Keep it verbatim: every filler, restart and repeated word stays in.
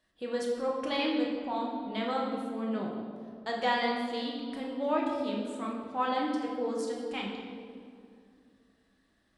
He was proclaimed with pomp never before known. A gallant fleet convoyed him from Holland to the coast of Kent.